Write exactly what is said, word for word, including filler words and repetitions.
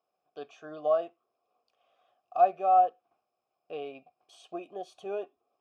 the True Light. I got a sweetness to it